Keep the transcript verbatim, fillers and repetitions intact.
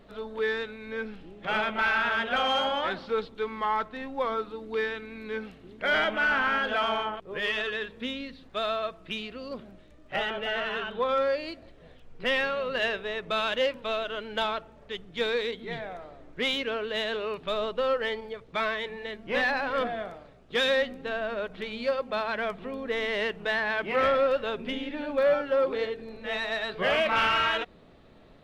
A witness, oh my Lord, and Sister Martha was a witness, oh my Lord. Well, it's peace for Peter, and there's word. Tell everybody for the not to judge. Yeah. Read a little further and you find it there. Yeah. Judge the tree about a fruit it bear. Yeah. Brother Peter was a witness.